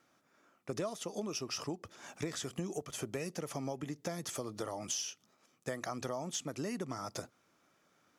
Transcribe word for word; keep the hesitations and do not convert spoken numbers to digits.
De Delftse onderzoeksgroep richt zich nu op het verbeteren van mobiliteit van de drones. Denk aan drones met ledematen.